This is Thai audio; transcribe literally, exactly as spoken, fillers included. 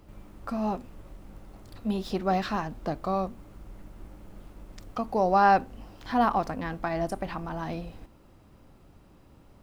ก็มีคิดไว้ค่ะแต่ก็ก็กลัวว่าถ้าลาออกจากงานไปแล้วจะไปทำอะไร